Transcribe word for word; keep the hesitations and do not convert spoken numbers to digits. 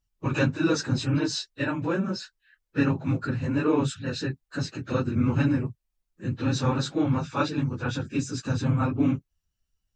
porque antes las canciones eran buenas, pero como que el género solía ser casi que todas del mismo género. Entonces ahora es como más fácil encontrarse artistas que hacen un álbum